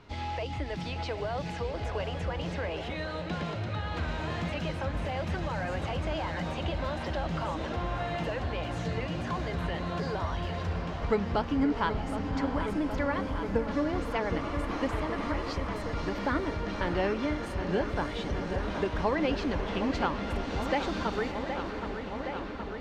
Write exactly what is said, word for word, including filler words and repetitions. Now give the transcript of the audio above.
Faith in the Future World Tour twenty twenty-three. Tickets on sale tomorrow at eight a.m. at ticketmaster dot com. Don't miss Louis Tomlinson live. From Buckingham Palace to Westminster Abbey, the royal ceremonies, the celebrations, the family, and oh yes, the fashion. The coronation of King Charles. Special coverage